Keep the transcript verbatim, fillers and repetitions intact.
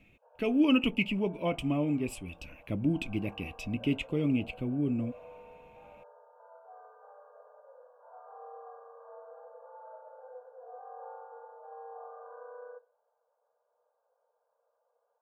Kawuono to kik iwuog ot maonge sweta, kabut gi jaket nikech koyo ng'ich kawuono.